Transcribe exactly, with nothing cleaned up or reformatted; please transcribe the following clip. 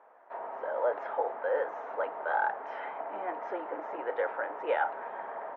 So let's hold this like that, and so you can see the difference. Yeah,